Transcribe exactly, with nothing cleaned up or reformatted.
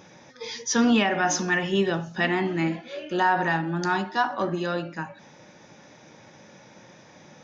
Son hierbas sumergidos, perennes, glabras, monoicas o dioicas.